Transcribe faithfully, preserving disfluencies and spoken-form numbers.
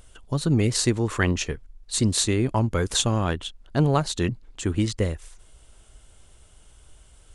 was a mere civil friendship, sincere on both sides, and lasted to his death.